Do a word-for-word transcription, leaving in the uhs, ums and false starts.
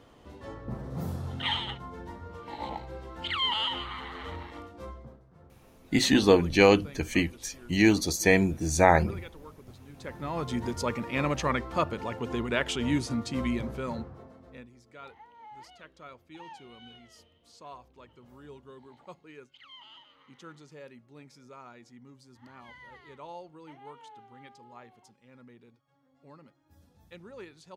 Issues of George the Fifth used the same design. Really got to work with this new technology that's like an animatronic puppet, like what they would actually use in T V and film. And he's got this tactile feel to him that he's soft, like the real Grogu probably is. He turns his head, he blinks his eyes, he moves his mouth. It all really works to bring it to life. It's an animated ornament. And really, it just helps.